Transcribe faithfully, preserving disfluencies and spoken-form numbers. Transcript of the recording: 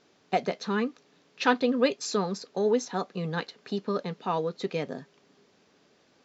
At that time, chanting red songs always helped unite people and power together.